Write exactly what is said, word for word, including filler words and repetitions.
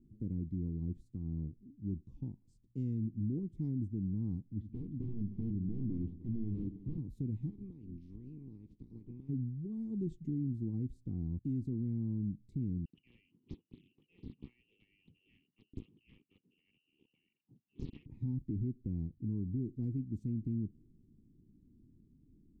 that ideal lifestyle would cost. And more times than not, we start going through the numbers and we're like, wow, so to have my dream lifestyle, like my wildest dreams lifestyle is around ten. Have to hit that in order to do it. I think the same thing with